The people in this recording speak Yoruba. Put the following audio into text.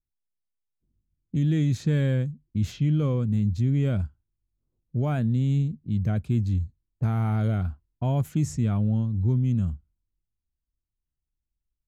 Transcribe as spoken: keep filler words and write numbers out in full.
Ilé-iṣẹ́ ìṣílọ̀ Nàìjíríà wà ní ìdàkejì tààrà ọ́fíìsì àwọn gómìnà.